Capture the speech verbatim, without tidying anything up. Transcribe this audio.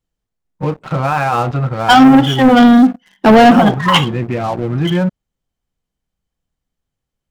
我很爱啊，真的很爱。啊，是吗？啊，我也很爱。我不知道你那边啊，我们这边